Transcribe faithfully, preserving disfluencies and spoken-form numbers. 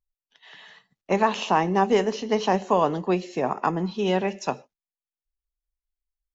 Efallai na fydd y llinellau ffôn yn gweithio am yn hir eto.